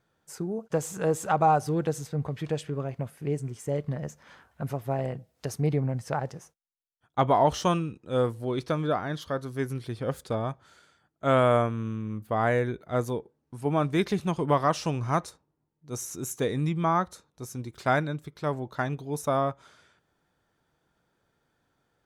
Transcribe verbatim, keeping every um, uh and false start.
zu. Das ist aber so, dass es im Computerspielbereich noch wesentlich seltener ist. Einfach weil das Medium noch nicht so alt ist. Aber auch schon, äh, wo ich dann wieder einschreite, wesentlich öfter. Ähm, weil, also, wo man wirklich noch Überraschungen hat, das ist der Indie-Markt. Das sind die kleinen Entwickler, wo kein großer